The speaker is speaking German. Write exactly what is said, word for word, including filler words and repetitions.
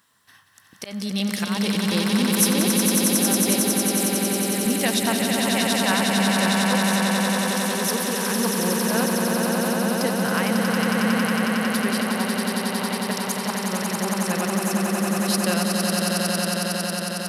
Denn die nehmen gerade in Berlin zu. Niederstadt so viele Angebote mieten ein, natürlich auch etwas Platz, wenn man die Wohnung selber nutzen möchte.